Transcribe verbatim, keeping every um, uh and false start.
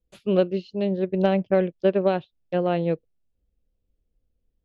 Aslında düşününce bir nankörlükleri var. Yalan yok.